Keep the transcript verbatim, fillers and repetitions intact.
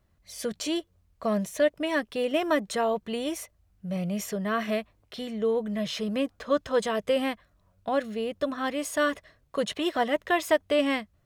सुची, कॉन्सर्ट में अकेले मत जाओ प्लीज़। मैंने सुना है कि लोग नशे में धुत हो जाते हैं और वे तुम्हारे साथ कुछ भी गलत कर सकते हैं।